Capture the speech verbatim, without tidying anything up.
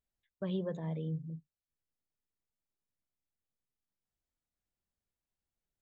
वही बता रही हूँ।